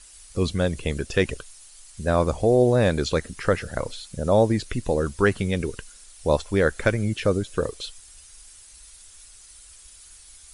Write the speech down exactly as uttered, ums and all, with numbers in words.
Those men came to take it. Now the whole land is like a treasure house, and all these people are breaking into it, whilst we are cutting each other's throats.